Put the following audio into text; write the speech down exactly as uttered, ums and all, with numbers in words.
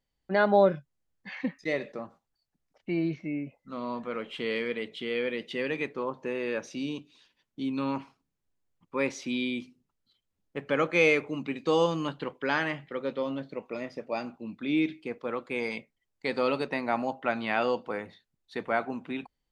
Un amor. ¿cierto? Sí, sí. No, pero chévere, chévere, chévere que todo esté así y no, pues sí. Espero que cumplir todos nuestros planes, espero que todos nuestros planes se puedan cumplir, que espero que, que todo lo que tengamos planeado pues se pueda cumplir.